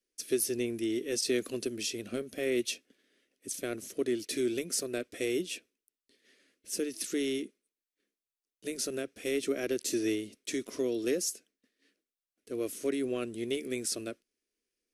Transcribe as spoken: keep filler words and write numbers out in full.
It's visiting the S E O Content Machine homepage. It's found forty-two links on that page. thirty-three links on that page were added to the to crawl list. There were forty-one unique links on that